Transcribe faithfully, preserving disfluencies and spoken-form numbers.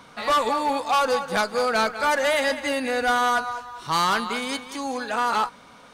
बहू और झगड़ा करे दिन रात, हांडी चूल्हा